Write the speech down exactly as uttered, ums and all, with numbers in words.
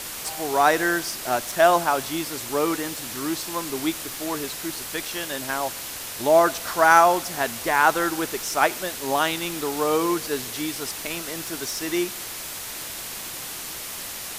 Gospel writers uh, tell how Jesus rode into Jerusalem the week before his crucifixion and how large crowds had gathered with excitement lining the roads as Jesus came into the city.